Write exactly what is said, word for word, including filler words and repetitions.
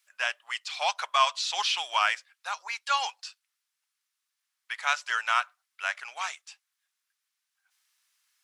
that we talk about social-wise that we don't, because they're not black and white.